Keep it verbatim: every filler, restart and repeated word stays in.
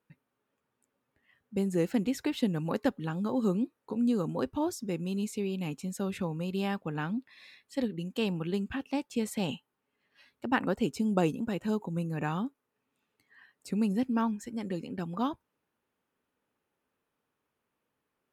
Bên dưới phần description ở mỗi tập Lắng Ngẫu Hứng cũng như ở mỗi post về mini-series này trên social media của Lắng sẽ được đính kèm một link Padlet chia sẻ. Các bạn có thể trưng bày những bài thơ của mình ở đó. Chúng mình rất mong sẽ nhận được những đóng góp.